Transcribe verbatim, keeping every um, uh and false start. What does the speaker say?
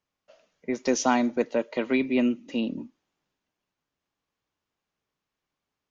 is designed with a Caribbean theme.